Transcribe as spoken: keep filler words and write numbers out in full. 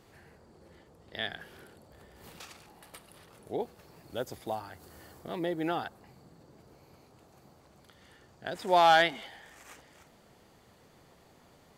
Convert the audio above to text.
Yeah. Whoop, that's a fly. Well, maybe not. That's why